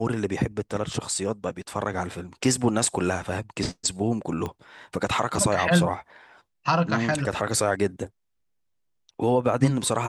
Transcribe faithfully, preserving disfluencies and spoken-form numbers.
اللي بيحب الثلاث شخصيات بقى بيتفرج على الفيلم، كسبوا الناس كلها، فاهم، كسبوهم كلهم. فكانت حركة حركة صايعة حلوة. بصراحة. حركة امم كانت حلوة. حركة صايعة جدا. وهو بعدين بصراحة